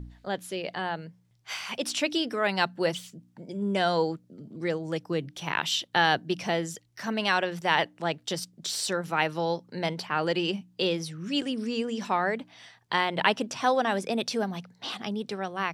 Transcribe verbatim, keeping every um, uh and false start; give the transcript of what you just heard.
Let's see. Um, it's tricky growing up with no real liquid cash uh, because coming out of that like just survival mentality is really, really hard. And I could tell when I was in it too, I'm like, man, I need to relax.